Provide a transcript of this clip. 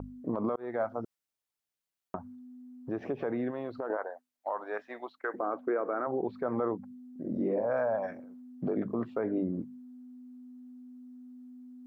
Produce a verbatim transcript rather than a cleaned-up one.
मतलब एक ऐसा जिसके शरीर में ही उसका घर है, और जैसे ही उसके पास कोई आता है ना वो उसके अंदर, ये बिल्कुल सही।